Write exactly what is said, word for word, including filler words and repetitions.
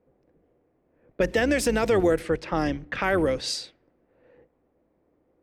But then there's another word for time, kairos.